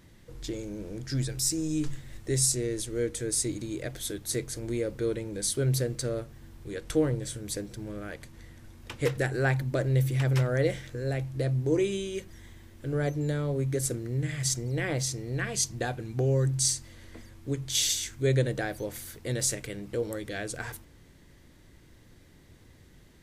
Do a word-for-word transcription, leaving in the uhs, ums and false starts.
Drews M C. This is Road to a City episode six, and we are building the swim center. We are touring the swim center more like. Hit that like button if you haven't already. Like that booty. And right now we got some nice, nice, nice diving boards, which we're gonna dive off in a second. Don't worry guys. I have